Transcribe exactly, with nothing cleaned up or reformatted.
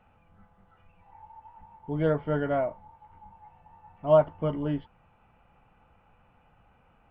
We'll get her figured out. I'll have to put at least